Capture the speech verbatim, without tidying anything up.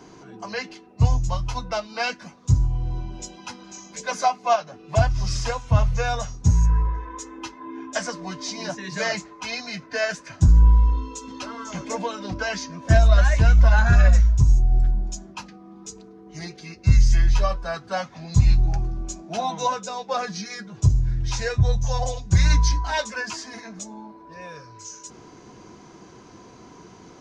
Amém? No banco da Meca. Fica safada, vai pro seu favela. Essas botinhas vem e me testa. Reprovando no teste, ela senta nela. Rick e C J tá comigo. O gordão bandido chegou com um beat agressivo.